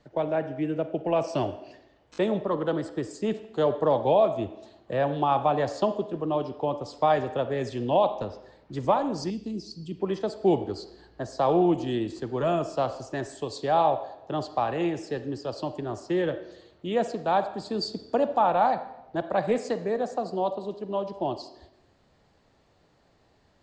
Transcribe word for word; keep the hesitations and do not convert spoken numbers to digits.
a qualidade de vida da população. Tem um programa específico, que é o PROGOV, é uma avaliação que o Tribunal de Contas faz através de notas de vários itens de políticas públicas, né? Saúde, segurança, assistência social, transparência, administração financeira, e as cidades precisam se preparar, né, para receber essas notas do Tribunal de Contas.